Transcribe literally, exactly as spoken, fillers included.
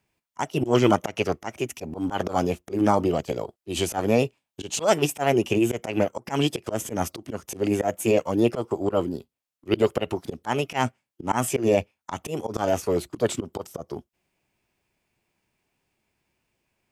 Aký môže mať takéto taktické bombardovanie vplyv na obyvateľov? Píše sa v nej, že človek vystavený kríze takmer okamžite klesne na stupňoch civilizácie o niekoľko úrovní. V ľuďoch prepukne panika, násilie a tým odhalia svoju skutočnú podstatu.